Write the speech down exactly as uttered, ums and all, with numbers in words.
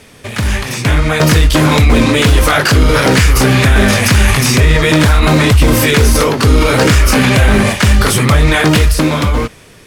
I might take you home with me if I could tonight. And baby, I'ma make you feel so good tonight. Cause we might not get tomorrow.